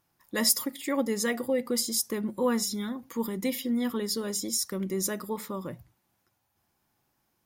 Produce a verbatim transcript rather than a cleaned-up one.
La structure des agroécosystèmes oasiens pourrait définir les oasis comme des agroforêts.